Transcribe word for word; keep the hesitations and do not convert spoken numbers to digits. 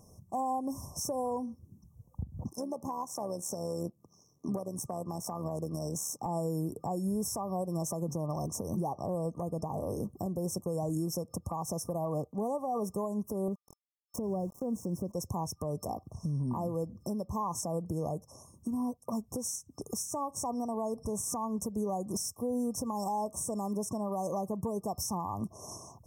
Um, so, in the past, I would say what inspired my songwriting is I I use songwriting as like a journal entry, yeah, or like a diary, and basically I use it to process what I was, whatever I was going through. So, like, for instance, with this past breakup, mm-hmm. I would, in the past, I would be like, you know, like, this sucks, I'm going to write this song to be like, screw you to my ex, and I'm just going to write, like, a breakup song.